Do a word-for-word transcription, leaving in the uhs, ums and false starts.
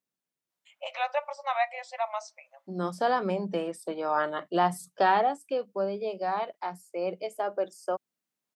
Y que la otra persona vea que yo soy la más fina. No solamente eso, Joana, las caras que puede llegar a ser esa persona